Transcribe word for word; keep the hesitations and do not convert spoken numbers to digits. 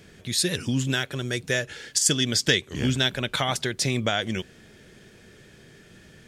You said, who's not going to make that silly mistake? Or yeah. Who's not going to cost their team by, you know,